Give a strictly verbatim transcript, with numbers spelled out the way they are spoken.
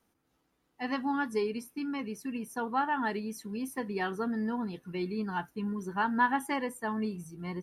Adabu azzayri s timmad-is ur yessaweḍ ara ar yiswi-s ad yerẓ amennuɣ n yiqbayliyen ɣef timmuzɣa, ma ɣas ar ass-a ur yegzim ara seg-s.